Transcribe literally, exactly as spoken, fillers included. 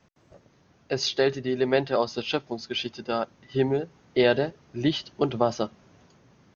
Es stellte die Elemente aus der Schöpfungsgeschichte dar: Himmel, Erde, Licht und Wasser.